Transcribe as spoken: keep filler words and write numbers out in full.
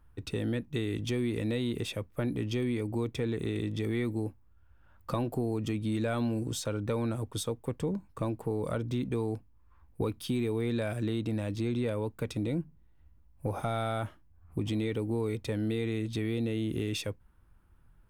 temeɗɗe jowi e nayi e chappanɗe jowi e gotel e jewegoo. Kanko jogi laamu Sardawnaku Sokoto, kanko ardiɗo wakkire woyla leydi Najeriya wakkati nden o haa ujinere goo e tammere jewenayi e chappanɗe